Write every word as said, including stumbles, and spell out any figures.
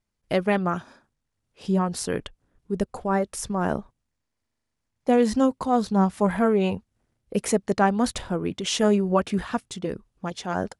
"Erema," he answered, with a quiet smile. "There is no cause now for hurrying, except that I must hurry to show you what you have to do, my child.